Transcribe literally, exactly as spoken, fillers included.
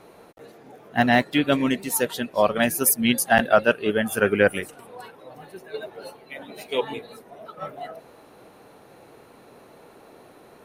An active community section organizes meets and other events regularly.